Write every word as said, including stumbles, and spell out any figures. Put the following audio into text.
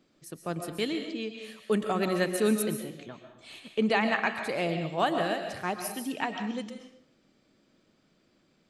Responsibility und Organisationsentwicklung. In deiner aktuellen Rolle treibst du die agile